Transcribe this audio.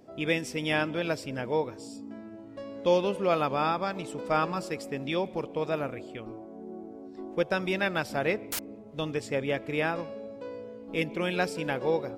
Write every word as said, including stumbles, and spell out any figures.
iba enseñando en las sinagogas. Todos lo alababan y su fama se extendió por toda la región. Fue también a Nazaret, donde se había criado. Entró en la sinagoga